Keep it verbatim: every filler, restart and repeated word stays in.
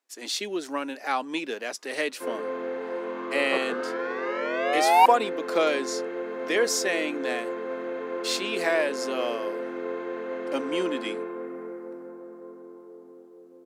and she was running Alameda. That's the hedge fund. And it's funny because they're saying that she has uh, immunity